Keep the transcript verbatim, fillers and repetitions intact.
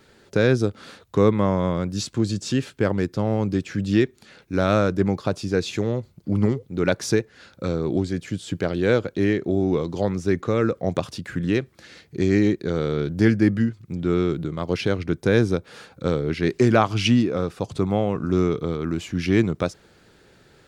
thèse comme un dispositif permettant d'étudier la démocratisation ou non de l'accès euh, aux études supérieures et aux euh, grandes écoles en particulier. Et euh, dès le début de, de ma recherche de thèse, euh, j'ai élargi euh, fortement le, euh, le sujet, ne pas